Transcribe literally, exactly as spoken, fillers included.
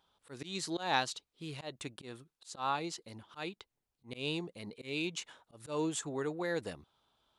For these last, he had to give size and height, name and age of those who were to wear them.